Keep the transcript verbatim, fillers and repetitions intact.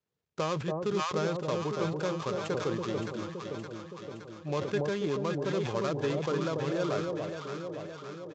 ତା ଭିତରୁ ପ୍ରାୟ ସବୁ ଟଙ୍କା ଖର୍ଚ୍ଚ କରିଦେଇଛି। ମତେ କାହିଁ ଏ ମାସରେ ଭଡ଼ା ଦେଇପାରିଲା ଭଳିଆ ଲାଗୁନି।